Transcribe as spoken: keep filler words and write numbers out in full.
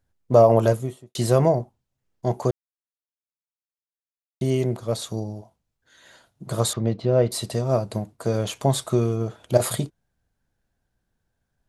Bah, on l'a vu suffisamment. On connaît le film grâce aux, grâce aux médias, et cetera. Donc, euh, je pense que l'Afrique,